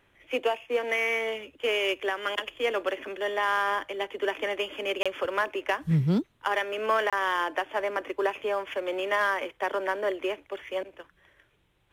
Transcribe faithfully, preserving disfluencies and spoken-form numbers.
situaciones que claman al cielo, por ejemplo, en, la, en las titulaciones de ingeniería informática, uh-huh. ahora mismo la tasa de matriculación femenina está rondando el diez por ciento.